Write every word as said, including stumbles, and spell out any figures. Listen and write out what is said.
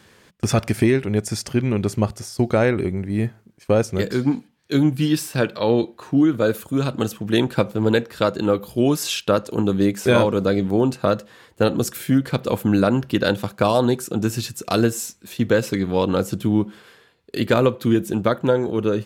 das hat gefehlt und jetzt ist drin und das macht es so geil irgendwie. Ich weiß nicht. Ja, irg- irgendwie ist es halt auch cool, weil früher hat man das Problem gehabt, wenn man nicht gerade in einer Großstadt unterwegs war ja. oder da gewohnt hat, dann hat man das Gefühl gehabt, auf dem Land geht einfach gar nichts und das ist jetzt alles viel besser geworden. Also du, egal ob du jetzt in Backnang oder